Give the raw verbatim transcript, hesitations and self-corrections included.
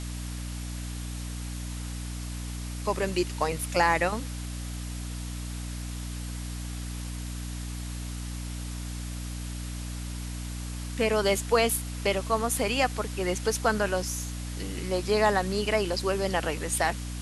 Cobro en bitcoins, claro. Pero después, pero ¿cómo sería? Porque después cuando los le llega la migra y los vuelven a regresar.